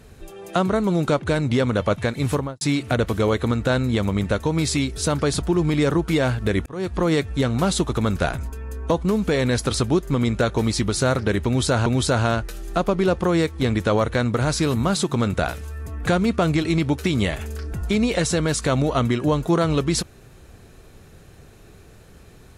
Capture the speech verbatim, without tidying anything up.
Amran mengungkapkan dia mendapatkan informasi ada pegawai Kementan yang meminta komisi sampai sepuluh miliar rupiah dari proyek-proyek yang masuk ke Kementan. Oknum P N S tersebut meminta komisi besar dari pengusaha-pengusaha apabila proyek yang ditawarkan berhasil masuk Kementan. Kami panggil ini buktinya. Ini S M S kamu ambil uang kurang lebih